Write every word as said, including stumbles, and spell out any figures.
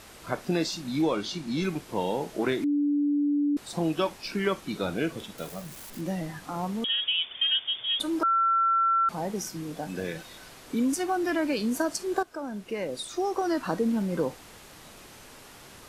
같은 해 십이월 십이일부터 올해 성적 출력 기간을 거쳤다고 합니다. 네, 아무 좀 더 봐야겠습니다. 네. 임직원들에게 인사 청탁과 함께 수억 원을 받은 혐의로